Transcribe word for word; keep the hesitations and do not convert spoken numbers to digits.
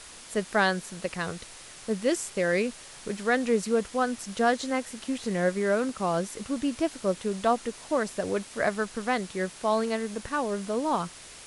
said Franz to the Count. "With this theory, which renders you at once judge and executioner of your own cause, it would be difficult to adopt a course that would forever prevent your falling under the power of the law.